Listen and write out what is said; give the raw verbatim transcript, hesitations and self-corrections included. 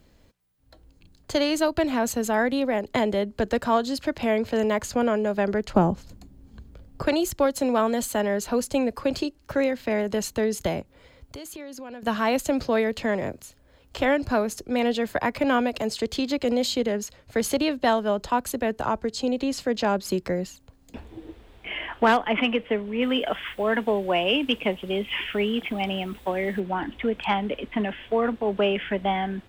Today's open house has already ran- ended, but the college is preparing for the next one on November twelfth. Quinte Sports and Wellness Center is hosting the Quinte Career Fair this Thursday. This year is one of the highest employer turnouts. Karen Post, Manager for Economic and Strategic Initiatives for City of Belleville, talks about the opportunities for job seekers. Well, I think it's a really affordable way because it is free to any employer who wants to attend. It's an affordable way for them